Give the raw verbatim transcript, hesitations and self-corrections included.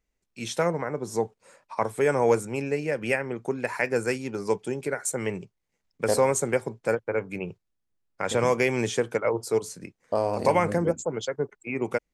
يشتغلوا معانا بالظبط. حرفيا هو زميل ليا بيعمل كل حاجه زيي بالظبط، ويمكن احسن مني. بس هو مثلا بياخد تلات آلاف جنيه عشان هو جاي من الشركه الاوت سورس دي. اه فطبعا يعني كان بيحصل مشاكل كتير، وكان